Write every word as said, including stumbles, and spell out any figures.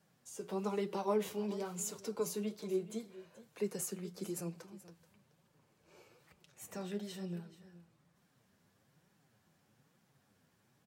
Cependant les paroles font bien, surtout quand celui qui les dit plaît à celui qui les entend. C'est un joli jeune homme.